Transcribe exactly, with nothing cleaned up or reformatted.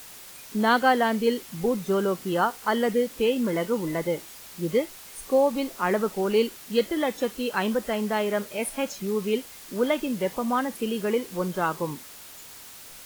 நாகாலாந்தில் பூட் ஜோலோகியா அல்லது தேய் மிளகு உள்ளது, இது ஸ்கோவில் அளவுகோலில் எட்டு லட்சத்தி ஐம்பத்தைந்தாயிரம் எஸ் ஹெச் யூ-வில் உலகின் வெப்பமான சிலிகளில் ஒன்றாகும்.